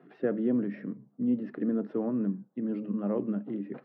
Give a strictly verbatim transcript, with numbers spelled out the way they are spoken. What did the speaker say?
всеобъемлющим, недискриминационным и международно и эффективным.